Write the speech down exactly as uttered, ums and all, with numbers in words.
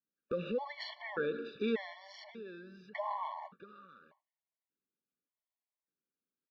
The Holy Spirit is, is God. God.